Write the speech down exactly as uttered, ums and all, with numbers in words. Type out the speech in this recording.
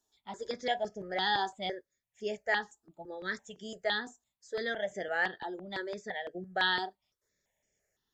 Así que estoy acostumbrada a hacer fiestas como más chiquitas. Suelo reservar alguna mesa en algún bar